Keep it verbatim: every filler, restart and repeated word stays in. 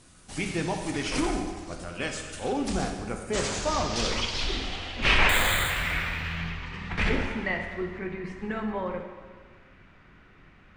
Beat them up with a shoe, but a less bold man would have fared far worse. This nest will produce no more